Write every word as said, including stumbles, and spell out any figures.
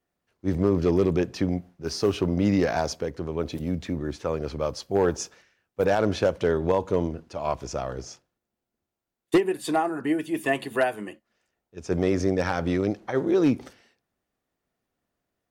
we've moved a little bit to the social media aspect of a bunch of YouTubers telling us about sports. But Adam Schefter, welcome to Office Hours. David, it's an honor to be with you. Thank you for having me. It's amazing to have you. And I really,